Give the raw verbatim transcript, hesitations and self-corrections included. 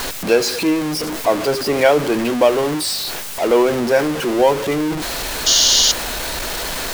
The skins are testing out the new balloons, allowing them to walk in